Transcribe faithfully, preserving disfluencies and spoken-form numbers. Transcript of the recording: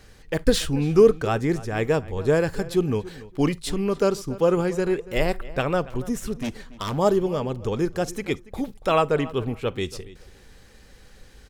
একটা সুন্দর কাজের জায়গা বজায় রাখার জন্য পরিচ্ছন্নতার সুপারভাইজারের একটানা প্রতিশ্রুতি আমার এবং আমার দলের কাছ থেকে খুব তাড়াতাড়ি প্রশংসা পেয়েছে।